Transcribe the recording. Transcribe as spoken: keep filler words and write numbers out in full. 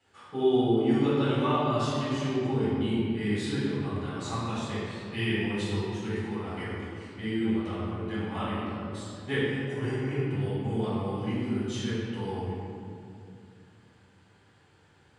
お夕方にはあ新宿中央公園に、えー、全ての団体が参加して、えーもう一度チューリップコールを上げるというような多分デモがあるようなんです。で、これ見るともうあのウイグル、チベット